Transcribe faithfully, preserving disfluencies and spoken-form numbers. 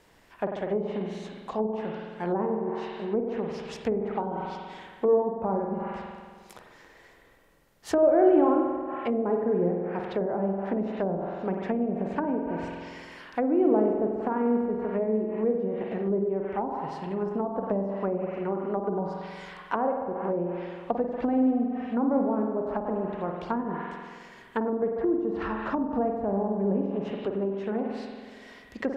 Our traditions, culture, our language, our rituals, our spirituality, we're all part of it. So early on in my career, after I finished uh, my training as a scientist, I realized that science is a very rigid and linear process, and it was not the best way, not, not the most adequate way of explaining, number one, what's happening to our planet, and number two, just how complex our own relationship with nature is. Because